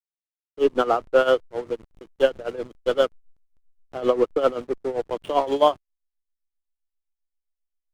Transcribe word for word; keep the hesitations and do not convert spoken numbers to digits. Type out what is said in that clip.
سيدنا العباس مولى السجاد عليهم السلام. أهلا وسهلا بكم وما شاء الله